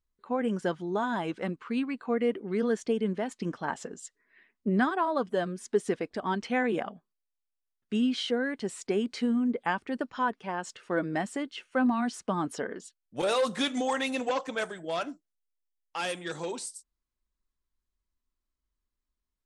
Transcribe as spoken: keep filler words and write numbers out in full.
recordings of live and pre-recorded real estate investing classes, not all of them specific to Ontario. Be sure to stay tuned after the podcast for a message from our sponsors. Well, good morning and welcome, everyone. I am your host,